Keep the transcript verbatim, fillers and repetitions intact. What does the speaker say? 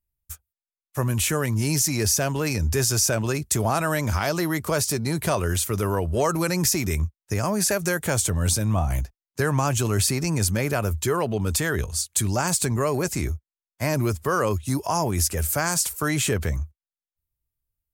From ensuring easy assembly and disassembly to honoring highly requested new colors for their award-winning seating, they always have their customers in mind. Their modular seating is made out of durable materials to last and grow with you. And with Burrow, you always get fast, free shipping.